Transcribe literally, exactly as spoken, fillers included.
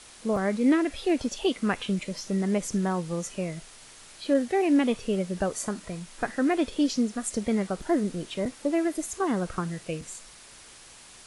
Laura did not appear to take much interest in the Miss Melvilles here. She was very meditative about something, but her meditations must have been of a pleasant nature, for there was a smile upon her face.